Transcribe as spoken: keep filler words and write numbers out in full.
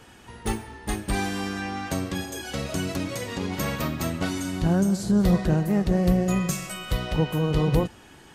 タンスの陰で心を